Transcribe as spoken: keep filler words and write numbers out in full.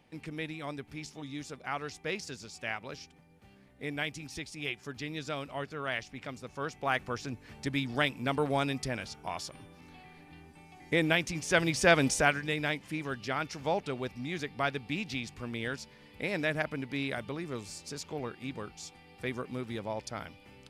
Committee on the Peaceful Use of Outer Space is established. In nineteen sixty-eight, Virginia's own Arthur Ashe becomes the first black person to be ranked number one in tennis. Awesome. In nineteen seventy-seven, Saturday Night Fever, John Travolta with music by the Bee Gees premieres, and that happened to be, I believe it was Siskel or Ebert's favorite movie of all time.